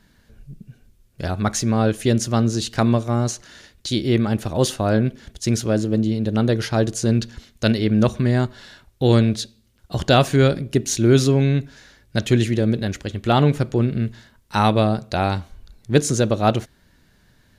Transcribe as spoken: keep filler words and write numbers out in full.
ja, maximal vierundzwanzig Kameras, die eben einfach ausfallen, beziehungsweise wenn die hintereinander geschaltet sind, dann eben noch mehr. Und auch dafür gibt es Lösungen, natürlich wieder mit einer entsprechenden Planung verbunden, aber da wird es eine separate